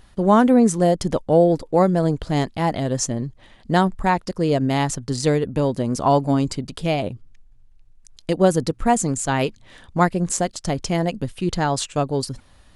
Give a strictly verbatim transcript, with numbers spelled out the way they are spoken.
The wanderings led to the old ore milling plant at Edison, now practically a mass of deserted buildings all going to decay. It was a depressing sight, marking such titanic but futile struggles